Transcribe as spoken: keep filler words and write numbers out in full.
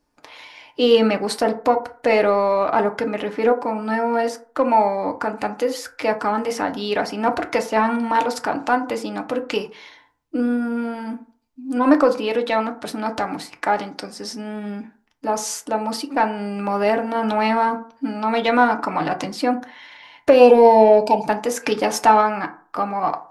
Y me gusta el pop, pero a lo que me refiero con nuevo es como cantantes que acaban de salir, así no porque sean malos cantantes, sino porque mm, no me considero ya una persona tan musical, entonces mm, las, la música moderna, nueva, no me llama como la atención, pero cantantes que ya estaban como